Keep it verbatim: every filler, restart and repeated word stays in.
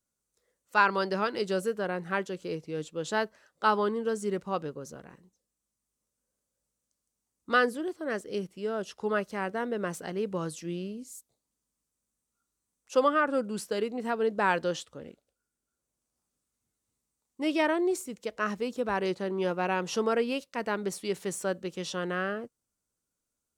فرماندهان اجازه دارند هر جا که احتیاج باشد قوانین را زیر پا بگذارند. منظورتان از احتیاج کمک کردن به مسئله بازجویی است؟ شما هر طور دوست دارید می توانید برداشت کنید. نگران نیستید که قهوه‌ای که برایتان میآورم شما را یک قدم به سوی فساد بکشاند؟